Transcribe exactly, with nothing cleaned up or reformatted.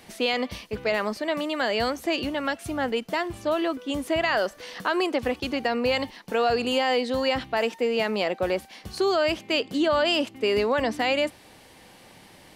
cien, esperamos una mínima de once y una máxima de tan solo quince grados. Ambiente fresquito y también probabilidad de lluvias para este día miércoles. Sudoeste y oeste de Buenos Aires